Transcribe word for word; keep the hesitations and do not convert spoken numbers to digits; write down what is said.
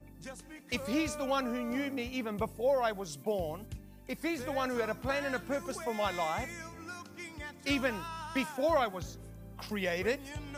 If he's the one who knew me even before I was born, if he's the one who had a plan and a purpose for my life, even before I was created,